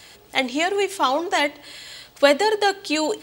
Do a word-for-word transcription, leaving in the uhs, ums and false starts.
And here we found that whether the Q